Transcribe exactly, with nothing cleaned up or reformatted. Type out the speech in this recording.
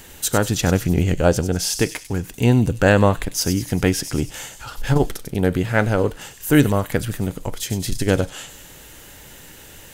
Subscribe to the channel if you're new here, guys. I'm going to stick within the bear market so you can basically help, you know, be handheld through the markets. We can look at opportunities together.